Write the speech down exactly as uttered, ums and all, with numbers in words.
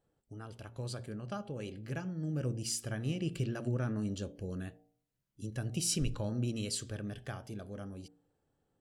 Un'altra cosa che ho notato è il gran numero di stranieri che lavorano in Giappone. In tantissimi combini e supermercati lavorano gli